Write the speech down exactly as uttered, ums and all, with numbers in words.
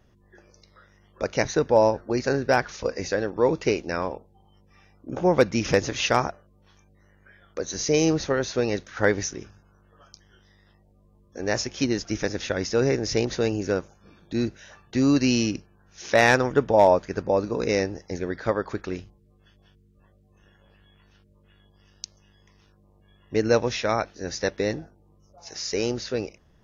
But kept the ball, waits on his back foot. He's starting to rotate now. More of a defensive shot. But it's the same sort of swing as previously. And that's the key to this defensive shot. He's still hitting the same swing. He's going to do, do the fan over the ball to get the ball to go in. And he's going to recover quickly. Mid-level shot. He's going to step in. It's the same swing.